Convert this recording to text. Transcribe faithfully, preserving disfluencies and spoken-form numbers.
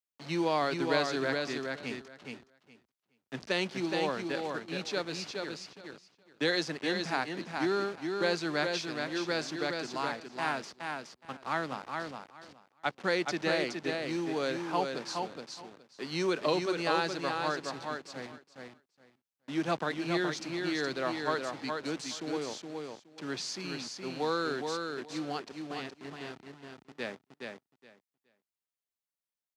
You are, you the, are resurrected the resurrected King. King. And thank you, and thank Lord, you, that Lord, for each, that of, us each of us here, there is an there impact, is an impact that your, your resurrection, resurrection, your resurrected, resurrected life has, has on our life. Our life. I pray today, I pray today that you that would you help would us, help us, that you would that open you would the eyes open of our hearts, of our hearts and pray. You would help our you ears help our to hear, that our hearts would be hearts good, soil, good soil to receive, to receive the words, the words that you want to plant in them today. today.